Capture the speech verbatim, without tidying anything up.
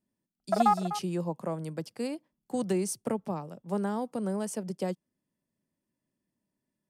Її чи його кровні батьки кудись пропали. Вона опинилася в дитячій